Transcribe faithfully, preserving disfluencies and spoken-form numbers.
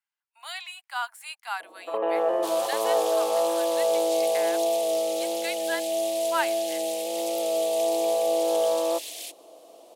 مٲلی کاغذی کاروٲیی پٮ۪ٹھ نظر تھاونہٕ خٲطرٕ تہِ چھِ ایپ یِتھ کٔنۍ زن فایل دِس